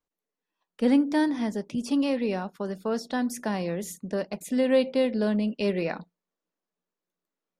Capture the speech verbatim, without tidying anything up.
Killington has a teaching area for the first-time skiers, the Accelerated Learning Area.